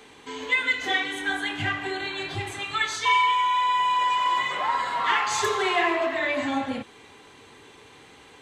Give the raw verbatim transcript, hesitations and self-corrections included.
Your vagina smells like cat food and you can't sing or shit. Actually, I have a very healthy